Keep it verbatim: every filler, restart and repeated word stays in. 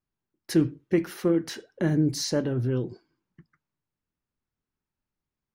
to Pickford and Cedarville.